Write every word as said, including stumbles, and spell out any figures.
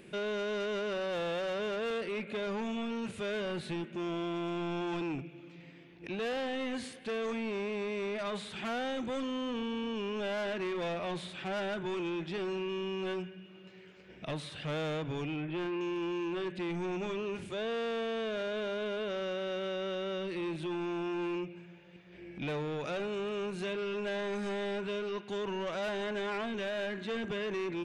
أولئك هم الفاسقون. لا يستوي أصحاب النار وأصحاب الجنة أصحاب الجنة هم الفائزون. لو أنزلنا هذا القرآن على جبل